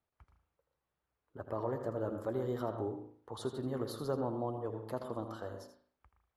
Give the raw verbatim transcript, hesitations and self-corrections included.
La parole est à Madame Valérie Rabault, pour soutenir le sous-amendement numéro quatre-vingt-treize.